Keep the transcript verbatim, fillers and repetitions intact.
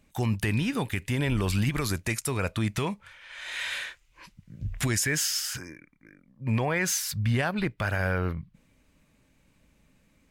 contenido que tienen los libros de texto gratuito, pues es, no es viable para,